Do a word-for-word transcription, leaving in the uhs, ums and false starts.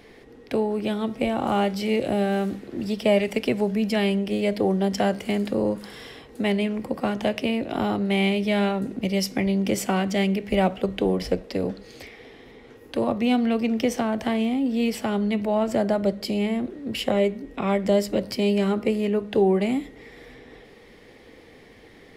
तो यहाँ पे आज आ, ये कह रहे थे कि वो भी जाएंगे या तोड़ना चाहते हैं, तो मैंने उनको कहा था कि आ, मैं या मेरे हस्बैंड इनके साथ जाएंगे, फिर आप लोग तोड़ सकते हो। तो अभी हम लोग इनके साथ आए हैं। ये सामने बहुत ज़्यादा बच्चे हैं, शायद आठ दस बच्चे हैं यहाँ पे, ये लोग तोड़ रहे हैं।